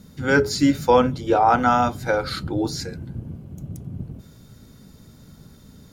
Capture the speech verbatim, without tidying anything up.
Wird sie von Diana verstoßen.